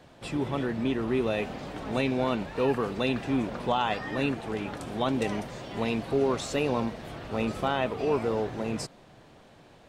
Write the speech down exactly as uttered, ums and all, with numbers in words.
two hundred meter relay. Lane one, Dover. Lane two, Clyde. Lane three, London. Lane four, Salem. Lane five, Orville. Lane